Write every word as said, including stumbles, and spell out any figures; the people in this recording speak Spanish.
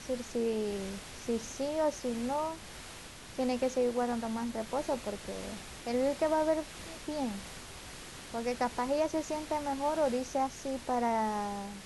decir si, si sí o si no, tiene que seguir guardando más reposo porque él es el que va a ver bien. Porque capaz ella se siente mejor o dice así para